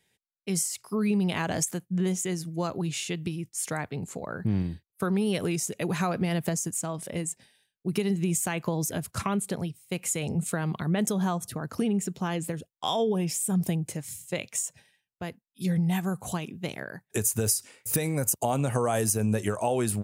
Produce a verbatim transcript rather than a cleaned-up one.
is screaming at us that this is what we should be striving for. Mm. For me, at least, how it manifests itself is we get into these cycles of constantly fixing, from our mental health to our cleaning supplies. There's always something to fix, but you're never quite there. It's this thing that's on the horizon that you're always